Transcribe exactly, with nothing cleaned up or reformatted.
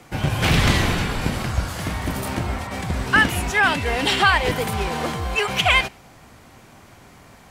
I'm stronger and hotter than you. You can't...